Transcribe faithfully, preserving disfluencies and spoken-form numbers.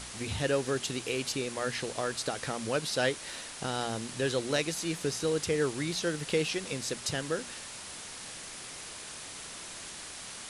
If you head over to the A T A Martial Arts dot com website, um, there's a Legacy Facilitator recertification in September.